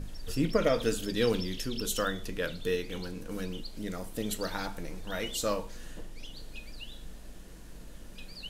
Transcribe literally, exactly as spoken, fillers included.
He put out this video when YouTube was starting to get big and when, when you know, things were happening, right? So